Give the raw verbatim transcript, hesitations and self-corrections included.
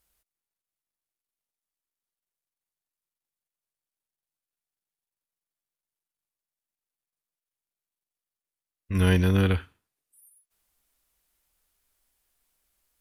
Aynen öyle.